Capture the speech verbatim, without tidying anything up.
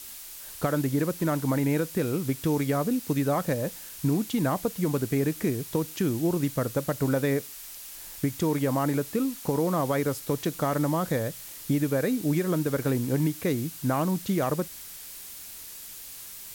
கடந்த இருபத்தி நான்கு மணி நேரத்தில் விக்டோரியாவில் புதிதாக நூற்றி நாற்பத்தி ஒன்பது பேருக்கு தொற்று உறுதிப்படுத்தப்பட்டுள்ளது. விக்டோரியா மாநிலத்தில் கொரோனா வைரஸ் தொற்று காரணமாக இதுவரை உயிரிழந்தவர்களின் எண்ணிக்கை நானூற்றி அறுபத்தி